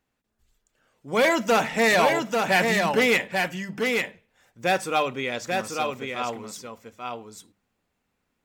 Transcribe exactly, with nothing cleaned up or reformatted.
Where the hell, Where the have hell you been? Have you been? That's what I would be asking That's myself what I would be asking myself if I was